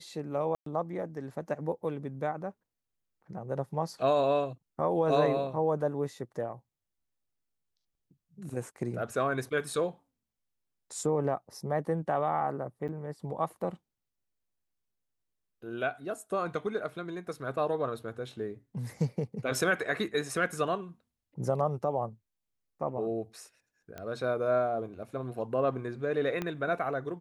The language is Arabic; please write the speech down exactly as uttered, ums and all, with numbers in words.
اللي هو الابيض اللي فاتح بقه اللي بيتباع ده كان عندنا في مصر. اه اه هو اه زيه، اه هو ده الوش بتاعه، ذا طب سكريم. ثواني، سمعت سو؟ سو لا، سمعت انت بقى على فيلم اسمه افتر؟ لا يا اسطى، انت كل الافلام اللي انت سمعتها رعب انا ما سمعتهاش ليه؟ طب سمعت، اكيد سمعت زنان. زنان طبعا، طبعا. اوبس يا باشا، ده من الافلام المفضله بالنسبه لي، لان البنات على جروب